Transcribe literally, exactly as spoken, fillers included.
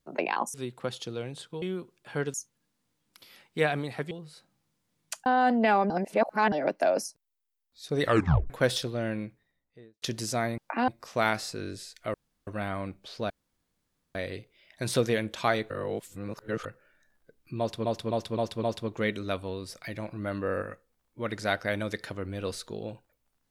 something else. The Quest to Learn school. Have you heard of? Yeah, I mean, have you? Uh, no, I'm not familiar with those. So the Quest to Learn is to design uh, classes around play, and so their entire multiple, multiple, multiple, multiple, multiple grade levels. I don't remember what exactly. I know they cover middle school.